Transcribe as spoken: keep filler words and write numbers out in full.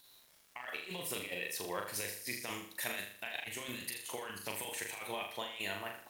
are able to get it to work, because I see some kind of, I joined the Discord and some folks are talking about playing, and I'm like,